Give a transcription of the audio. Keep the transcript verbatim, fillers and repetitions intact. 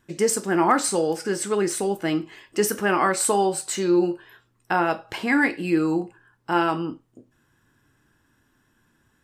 discipline our souls, because it's really a soul thing, discipline our souls to uh, parent you um,